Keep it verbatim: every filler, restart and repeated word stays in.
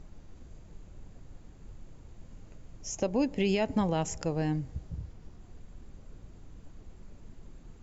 с тобой приятно ласковое